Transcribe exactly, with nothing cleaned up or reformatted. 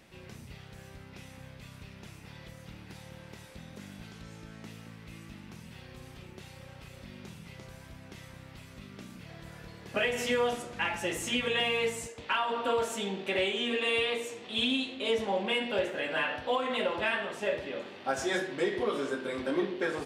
Precios accesibles, autos increíbles y es momento de estrenar. Hoy me lo gano, Sergio. Así es, vehículos desde treinta mil pesos